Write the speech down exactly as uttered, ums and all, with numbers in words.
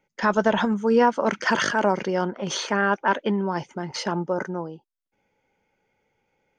Cafodd y rhan fwyaf o'r carcharorion eu lladd ar unwaith mewn siambwr nwy.